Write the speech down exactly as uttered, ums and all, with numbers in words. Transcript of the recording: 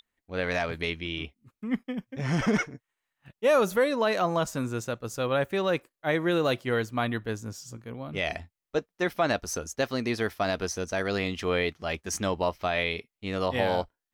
whatever that would may be. Yeah, it was very light on lessons this episode, but I feel like I really like yours. Mind Your Business is a good one. Yeah, but they're fun episodes. Definitely, these are fun episodes. I really enjoyed like the snowball fight. You know, the yeah. whole